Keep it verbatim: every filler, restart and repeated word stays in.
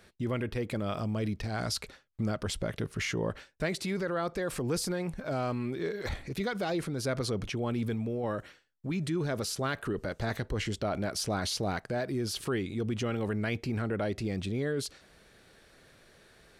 you've undertaken a, a mighty task from that perspective, for sure. Thanks to you that are out there for listening. Um, if you got value from this episode, but you want even more, we do have a Slack group at packetpushers.net slash Slack. That is free. You'll be joining over nineteen hundred I T engineers.